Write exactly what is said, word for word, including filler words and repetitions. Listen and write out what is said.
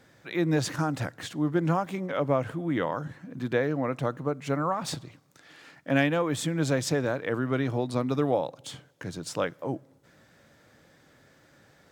In this context, we've been talking about who we are. Today, I want to talk about generosity. And I know as soon as I say that, everybody holds onto their wallet, because it's like, oh,